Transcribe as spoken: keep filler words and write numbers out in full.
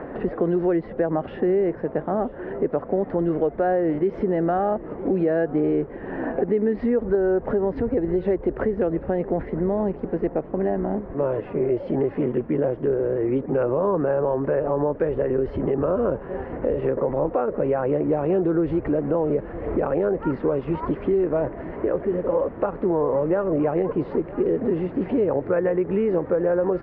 puisqu'on ouvre les supermarchés, et cetera. Et par contre, on n'ouvre pas les cinémas où il y a des, des mesures de prévention qui avaient déjà été prises lors du premier confinement et qui ne posaient pas problème. Hein. Moi, je suis cinéphile depuis l'âge de huit neuf ans, même on m'empêche d'aller au cinéma. Je ne comprends pas, il n'y a, a rien de logique là-dedans, il n'y a, a rien qui soit justifié. Enfin, partout où on regarde, il n'y a rien qui soit justifié. On peut aller à l'église, on peut aller à la mosquée.